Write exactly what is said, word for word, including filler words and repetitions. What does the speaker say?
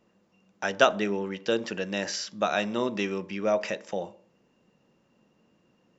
I doubt they will return to the nest but I know they will be well cared for